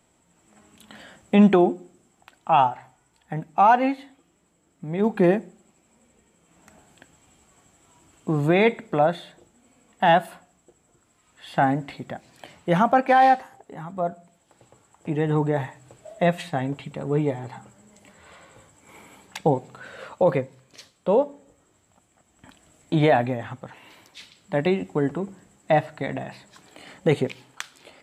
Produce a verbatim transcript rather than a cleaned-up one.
into R, and R is mu K weight plus F sin theta. यहाँ पर क्या आया था, यहाँ पर इरेज हो गया है, F sin थीटा वही आया था। ओ ओके तो ये आ गया यहाँ पर, that is equal to F के डैश। देखिए